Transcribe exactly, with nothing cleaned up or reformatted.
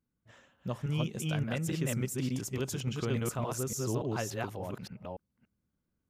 Noch nie ist ein männliches Mitglied des britischen Königshauses so alt geworden.